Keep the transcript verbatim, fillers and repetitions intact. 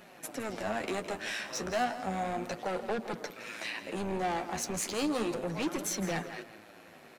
Да, и это всегда э, такой опыт именно осмысления, увидеть себя.